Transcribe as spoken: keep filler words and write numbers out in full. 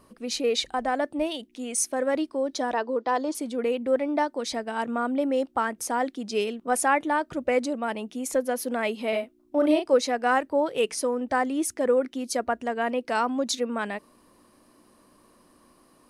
विशेष अदालत ने इक्कीस फरवरी को चारा घोटाले से जुड़े डोरंडा कोषागार मामले में पाँच साल की जेल व साठ लाख रुपए जुर्माने की सजा सुनाई है। उन्हें कोषागार को एक सौ उनतालीस करोड़ की चपत लगाने का मुजरिम माना।